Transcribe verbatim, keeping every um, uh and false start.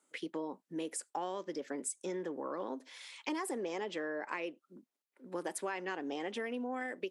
people makes all the difference in the world. And as a manager, I, well, that's why I'm not a manager anymore,